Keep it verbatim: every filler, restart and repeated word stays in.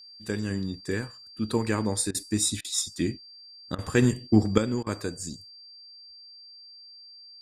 italien unitaire, tout en gardant ses spécificités, imprègne Urbano Ratazzi.